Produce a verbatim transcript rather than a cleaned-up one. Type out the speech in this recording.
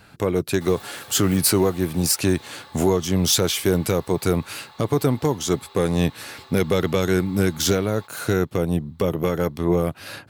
Palottiego przy ulicy Łagiewnickiej w Łodzi, msza święta, a potem, a potem pogrzeb pani Barbary Grzelak. Pani Barbara była